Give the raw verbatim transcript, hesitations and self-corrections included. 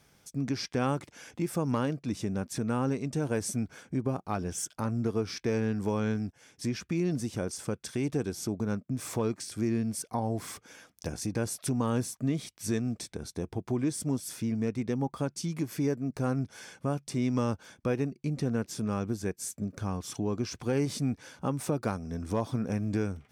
gestärkt, die vermeintliche nationale Interessen über alles andere stellen wollen. Sie spielen sich als Vertreter des sogenannten Volkswillens auf. Dass sie das zumeist nicht sind, dass der Populismus vielmehr die Demokratie gefährden kann, war Thema bei den international besetzten Karlsruher Gesprächen am vergangenen Wochenende.